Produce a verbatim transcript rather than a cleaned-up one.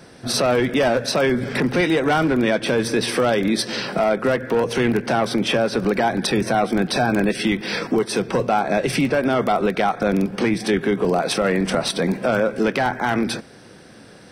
So, yeah, so completely at randomly I chose this phrase. Uh, Greg bought three hundred thousand shares of Legat in two thousand ten, and if you were to put that, uh, if you don't know about Legat, then please do Google that, it's very interesting. Uh, Legat and